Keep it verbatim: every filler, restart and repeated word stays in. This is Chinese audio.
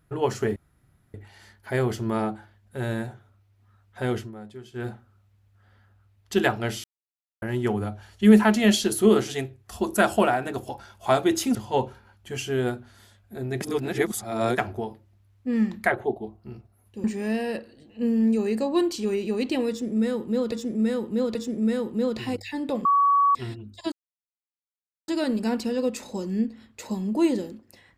落水，还有什么呃，还有什么就是这两个是人有的，因为他这件事所有的事情后在后来那个华为被清之后，就是呃那个那谁呃讲过，嗯，概括过，嗯，对，我觉得嗯有一个问题，有有一点我没有没有没有没有没有没有太看懂，嗯，这个这个你刚刚提到这个纯纯贵人。